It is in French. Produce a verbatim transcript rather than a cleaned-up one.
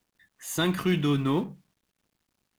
cinq rue d'Auneau,